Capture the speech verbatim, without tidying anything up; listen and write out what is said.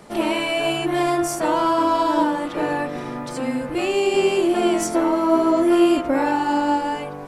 Came and sought her to be his holy bride.